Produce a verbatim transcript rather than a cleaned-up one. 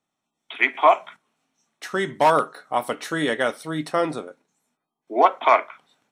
Tree park? Tree bark off a tree. I got three tons of it. What park?